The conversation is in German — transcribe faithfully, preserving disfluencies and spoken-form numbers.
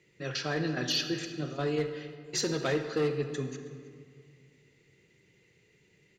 erschienen als Schriftenreihe wie seine Beiträge zum